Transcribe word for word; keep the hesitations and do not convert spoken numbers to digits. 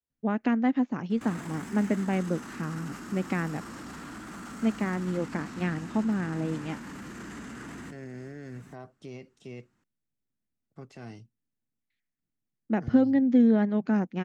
ว่าการได้ภาษาที่ สาม อะ มันเป็นใบเบิกทางในการแบบ ในการมีโอกาสงานเข้ามา อะไรอย่างเงี้ย อืม ครับ เก็ต ๆ เข้าใจ แบบเพิ่มเงินอา เดือน โอกาส งาน